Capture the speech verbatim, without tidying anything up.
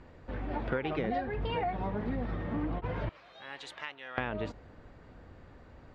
Pretty good. Over here. Uh, just pan you around. Just